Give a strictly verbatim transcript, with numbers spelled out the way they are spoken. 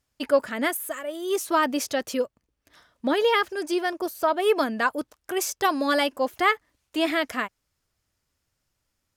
को खाना साह्रै स्वादिष्ट थियो। मैले आफ्नो जीवनको सबैभन्दा उत्कृष्ट मलाई कोफ्टा त्यहाँ खाएँ।